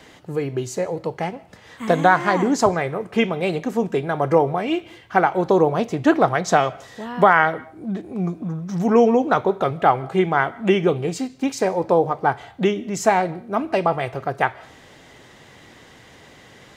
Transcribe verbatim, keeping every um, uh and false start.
vì bị xe ô tô cán. Thành à. ra hai đứa sau này nó khi mà nghe những cái phương tiện nào mà rồ máy hay là ô tô rồ máy thì rất là hoảng sợ. Wow. Và luôn lúc nào cũng cẩn trọng khi mà đi gần những chiếc xe ô tô hoặc là đi đi xa, nắm tay ba mẹ thật là chặt.